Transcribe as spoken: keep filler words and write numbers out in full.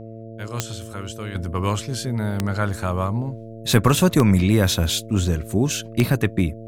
Εγώ σας ευχαριστώ για την πρόσκληση, είναι μεγάλη χαρά μου. Σε πρόσφατη ομιλία σας στους Δελφούς είχατε πει: